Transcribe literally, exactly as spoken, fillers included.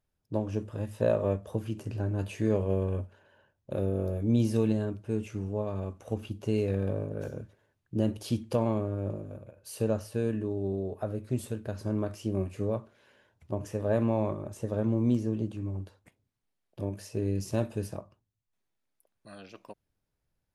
Donc, je préfère euh, profiter de la nature, euh, euh, m'isoler un peu, tu vois, profiter euh, d'un petit temps euh, seul à seul ou avec une seule personne maximum, tu vois. Donc, c'est vraiment, c'est vraiment m'isoler du monde. Donc, c'est, c'est un peu ça. Ouais, je comprends.